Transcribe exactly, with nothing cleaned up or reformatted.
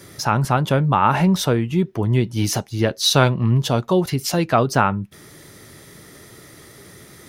省省長馬興瑞於本月二十二日上午在高鐵西九站